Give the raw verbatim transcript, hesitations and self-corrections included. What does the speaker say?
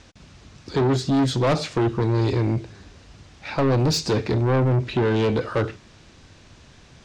It was used less frequently in Hellenistic and Roman period architecture.